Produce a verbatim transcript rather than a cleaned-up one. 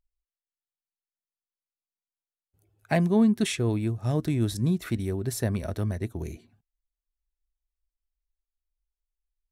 I'm going to show you how to use Neat Video the semi-automatic way.